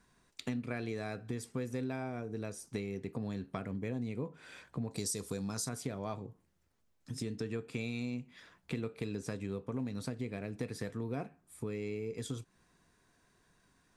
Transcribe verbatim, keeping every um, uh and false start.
En realidad, después de la, de las, de, de como el parón veraniego, como que se fue más hacia abajo. Siento yo que, que lo que les ayudó por lo menos a llegar al tercer lugar fue esos